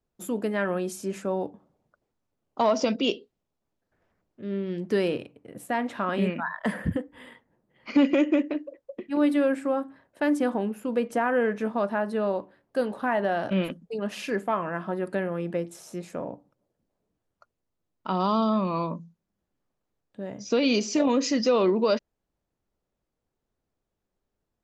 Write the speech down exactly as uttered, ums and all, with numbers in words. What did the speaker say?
素更加容易吸收。哦，选 B。嗯，对，三长一短。嗯。因为就是说，番茄红素被加热了之后，它就更快的嗯。进了释放，然后就更容易被吸收。哦，对。所以西红柿就如果